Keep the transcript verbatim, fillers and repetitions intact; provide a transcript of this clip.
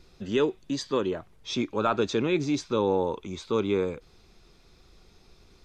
eu istoria. Și odată ce nu există o istorie